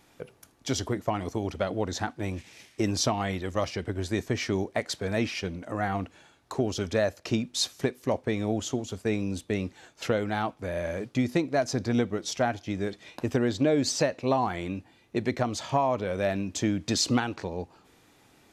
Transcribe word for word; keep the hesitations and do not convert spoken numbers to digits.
Just a quick final thought about what is happening inside of Russia, because the official explanation around cause of death keeps flip-flopping, all sorts of things being thrown out there. Do you think that's a deliberate strategy, that if there is no set line, it becomes harder then to dismantle